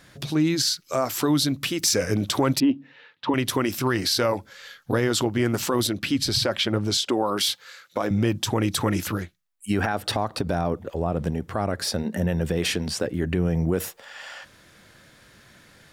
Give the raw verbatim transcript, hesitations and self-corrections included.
please, uh, frozen pizza in twenty twenty-three. So Rao's will be in the frozen pizza section of the stores by mid twenty twenty-three. You have talked about a lot of the new products and, and innovations that you're doing with